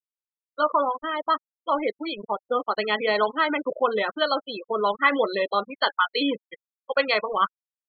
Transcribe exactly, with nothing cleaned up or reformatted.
แล้วเขาร้องไห้ปะเราเห็นผู้หญิงขอเจอขอแต่งงานทีไรร้องไห้แม่งทุกคนเลยอะเพื่อนเราสี่คนร้องไห้หมดเลยตอนที่จัดปาร์ตี้เขาเป็นไงบ้างวะ